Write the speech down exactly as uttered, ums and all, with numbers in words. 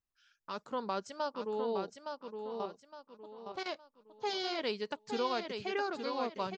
아, 그럼 아, 그럼 마지막으로 마지막으로, 어, 마지막으로, 호텔, 호텔에 이제 딱 들어갈 때 호텔에 이제 딱 캐리어를 끌고 들어갈 갈 때 거 아니야?